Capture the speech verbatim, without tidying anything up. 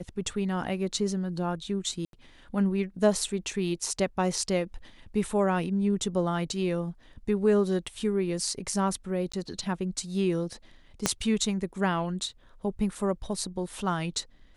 between our egotism and our duty, when we thus retreat step by step before our immutable ideal, bewildered, furious, exasperated at having to yield, disputing the ground, hoping for a possible flight,